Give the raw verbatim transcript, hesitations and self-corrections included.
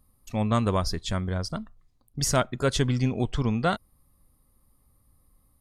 Ondan da bahsedeceğim birazdan. Bir saatlik açabildiğin oturumda